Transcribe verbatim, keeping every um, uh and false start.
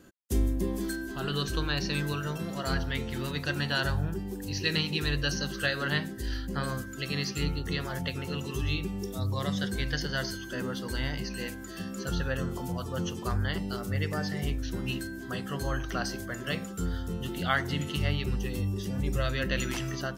Hello दोस्तों, मैं ऐसे भी बोल रहा हूँ और आज मैं गिव अवे करने जा रहा हूँ। इसलिए नहीं कि मेरे दस सब्सक्राइबर हैं, हाँ, लेकिन इसलिए क्योंकि हमारे टेक्निकल गुरुजी गौरव सर के दस हज़ार सब्सक्राइबर्स हो गए हैं। इसलिए सबसे पहले उनको बहुत बहुत शुभकामनाएं। मेरे पास है एक Soni micro volt classic pen drive जो कि आठ जी बी की है। ये मुझे सोनी ब्राविया टेलीविज़न के साथ